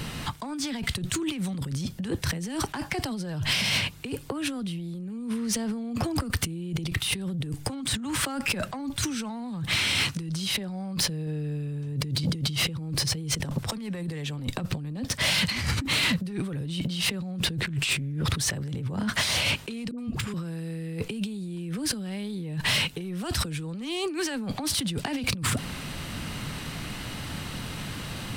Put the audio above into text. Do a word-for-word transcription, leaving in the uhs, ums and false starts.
en direct tous les vendredis de treize heures à quatorze heures. Et aujourd'hui, nous vous avons concocté des lectures de contes loufoques en tout genre, de différentes, euh, de, de différentes, ça y est, c'est un premier bug de la journée, hop, on le note, de voilà, d- différentes cultures, tout ça, vous allez voir. Et donc pour euh, égayer vos oreilles et votre journée, nous avons en studio avec nous